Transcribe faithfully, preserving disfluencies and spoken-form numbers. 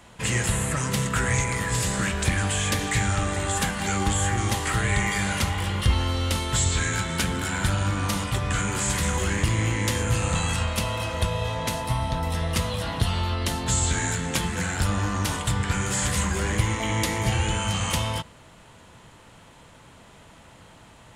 Gift from grace, redemption comes to those who pray. Sending out the perfect way. Sending out the perfect way.